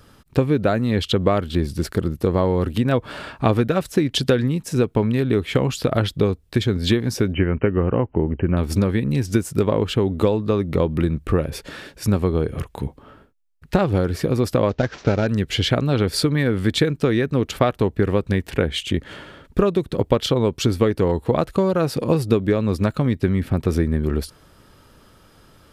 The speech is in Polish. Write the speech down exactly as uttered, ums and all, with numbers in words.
To wydanie jeszcze bardziej zdyskredytowało oryginał, a wydawcy i czytelnicy zapomnieli o książce aż do tysiąc dziewięćset dziewiątego roku, gdy na wznowienie zdecydowało się Golden Goblin Press z Nowego Jorku. Ta wersja została tak starannie przesiana, że w sumie wycięto jedną czwartą pierwotnej treści. Produkt opatrzono przyzwoitą okładką oraz ozdobiono znakomitymi fantazyjnymi lustrami.